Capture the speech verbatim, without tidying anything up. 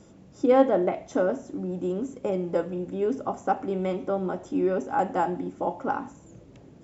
here the lectures readings and the reviews of supplemental materials are done before class